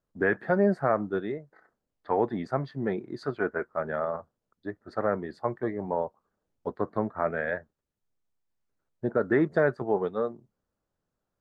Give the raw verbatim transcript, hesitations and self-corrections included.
내 편인 사람들이 적어도 이삼십 명이 있어줘야 될 거 아니야. 그지? 그 사람이 성격이 뭐 어떻든 간에. 그러니까 내 입장에서 보면은